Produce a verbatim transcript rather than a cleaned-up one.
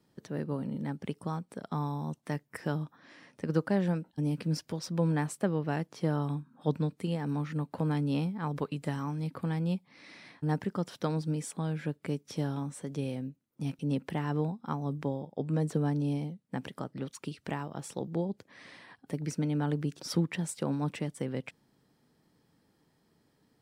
svetovej vojny napríklad, tak, tak dokážem nejakým spôsobom nastavovať hodnoty a možno konanie, alebo ideálne konanie. Napríklad v tom zmysle, že keď sa deje nejaké neprávo alebo obmedzovanie napríklad ľudských práv a slobôd, tak by sme nemali byť súčasťou mlčiacej väčšiny.